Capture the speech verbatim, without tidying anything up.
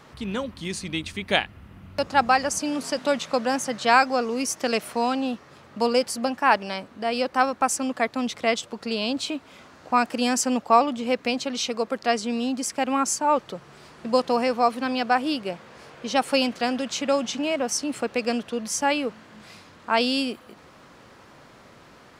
que não quis se identificar. Eu trabalho assim no setor de cobrança de água, luz, telefone, boletos bancários, né? Daí eu estava passando o cartão de crédito para o cliente, com a criança no colo, de repente ele chegou por trás de mim e disse que era um assalto. E botou o revólver na minha barriga. E já foi entrando, tirou o dinheiro assim, foi pegando tudo e saiu. Aí